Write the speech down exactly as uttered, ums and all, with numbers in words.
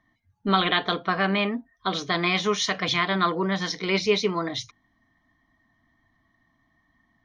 Malgrat el pagament, els danesos saquejaren algunes esglésies i monestirs.